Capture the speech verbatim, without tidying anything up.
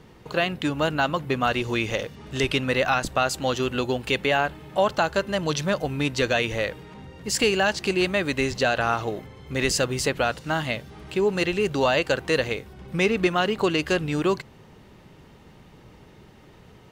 Endocrine tumour नामक बीमारी हुई है, लेकिन मेरे आसपास मौजूद लोगों के प्यार और ताकत ने मुझ में उम्मीद जगाई है। इसके इलाज के लिए मैं विदेश जा रहा हूँ। मेरे सभी से प्रार्थना है कि वो मेरे लिए दुआएं करते रहे। मेरी बीमारी को लेकर न्यूरो